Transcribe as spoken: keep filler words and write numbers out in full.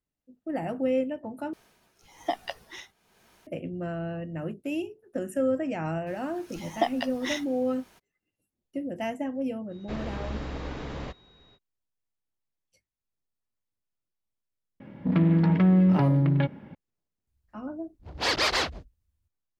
Với lại ở quê nó cũng có tiệm mà nổi tiếng từ xưa tới giờ rồi đó, thì người ta hay vô đó mua, chứ người ta sẽ không có vô mình mua đâu. Ờ, có đó.